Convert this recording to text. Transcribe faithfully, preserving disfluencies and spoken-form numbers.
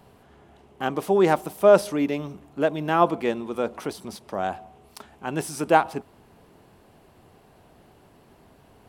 And before we have the first reading, let me now begin with a Christmas prayer. And this is adapted.